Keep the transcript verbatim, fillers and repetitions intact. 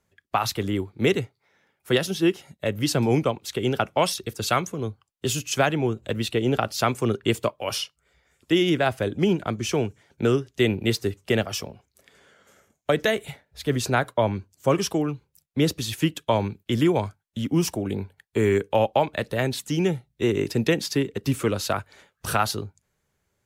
bare skal leve med det. For jeg synes ikke, at vi som ungdom skal indrette os efter samfundet. Jeg synes tværtimod, at vi skal indrette samfundet efter os. Det er i hvert fald min ambition med den næste generation. Og i dag skal vi snakke om folkeskolen, mere specifikt om elever i udskolingen, øh, og om, at der er en stigende øh, tendens til, at de føler sig presset.